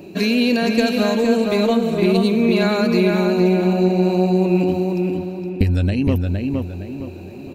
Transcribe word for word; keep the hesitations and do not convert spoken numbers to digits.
الذين كفروا بربهم يعدلون. In the name of the name of the name of